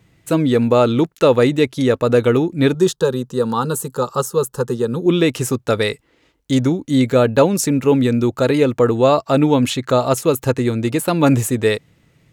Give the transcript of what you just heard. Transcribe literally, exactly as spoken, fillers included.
ಸಂ ಎಂಬ ಲುಪ್ತ ವೈದ್ಯಕೀಯ ಪದಗಳು ನಿರ್ದಿಷ್ಟ ರೀತಿಯ ಮಾನಸಿಕ ಅಸ್ವಸ್ಥತೆಯನ್ನು ಉಲ್ಲೇಖಿಸುತ್ತವೆ, ಇದು ಈಗ ಡೌನ್ ಸಿಂಡ್ರೋಮ್ ಎಂದು ಕರೆಯಲ್ಪಡುವ ಆನುವಂಶಿಕ ಅಸ್ವಸ್ಥತೆಯೊಂದಿಗೆ ಸಂಬಂಧಿಸಿದೆ.